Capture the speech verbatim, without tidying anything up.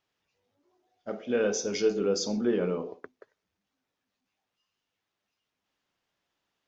Appelez à la sagesse de l'Assemblée, alors.